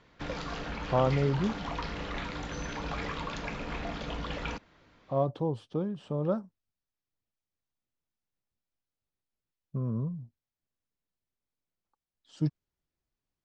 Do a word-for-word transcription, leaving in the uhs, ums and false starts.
A neydi? A. Tolstoy. Sonra? Hı. Suç